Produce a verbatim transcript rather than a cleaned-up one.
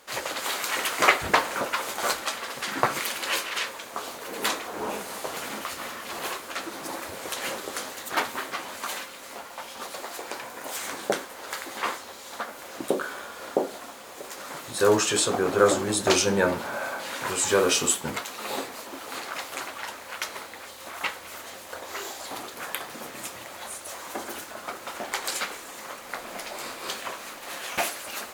Załóżcie sobie od razu list do Rzymian w rozdziale szóstym.